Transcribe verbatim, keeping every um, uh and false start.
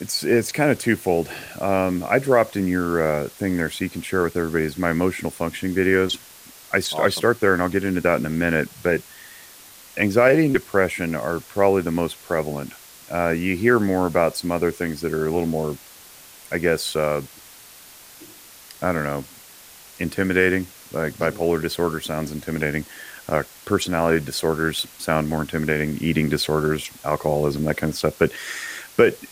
It's it's kind of twofold. Um, I dropped in your uh, thing there so you can share with everybody is my emotional functioning videos. I, st awesome. I start there, and I'll get into that in a minute. But anxiety and depression are probably the most prevalent. Uh, you hear more about some other things that are a little more, I guess, uh, I don't know, intimidating. Like bipolar disorder sounds intimidating. Uh, personality disorders sound more intimidating. Eating disorders, alcoholism, that kind of stuff. But But